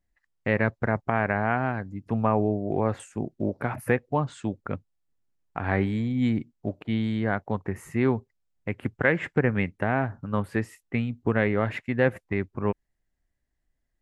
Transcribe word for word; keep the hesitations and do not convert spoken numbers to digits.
Era para parar de tomar o, o, açu- o café com açúcar. Aí o que aconteceu é que para experimentar, não sei se tem por aí, eu acho que deve ter